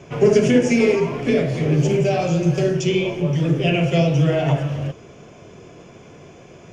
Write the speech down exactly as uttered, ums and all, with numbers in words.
With the fifty-eighth pick in the two thousand thirteen N F L Draft,